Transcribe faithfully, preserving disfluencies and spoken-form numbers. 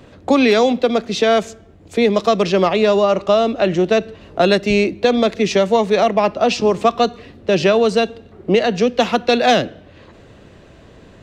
كل يوم تم اكتشاف فيه مقابر جماعية، وأرقام الجثث التي تم اكتشافها في أربعة أشهر فقط تجاوزت مئة جثة حتى الآن.